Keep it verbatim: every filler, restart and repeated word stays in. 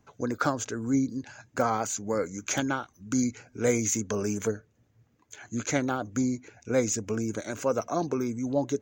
when it comes to reading God's word. You cannot be lazy, believer. You cannot be lazy, believer. And for the unbeliever, you won't get